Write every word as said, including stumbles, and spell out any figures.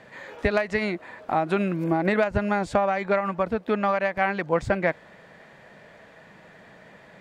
त्यसलाई चाहिँ जुन निर्वाचनमा सहभागी गराउनु पर्थ्यो त्यो नगरेका कारणले भोट संख्या